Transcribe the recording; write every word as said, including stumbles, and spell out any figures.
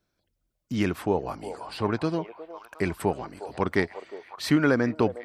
y el fuego amigo. Sobre todo, el fuego amigo. Porque si un elemento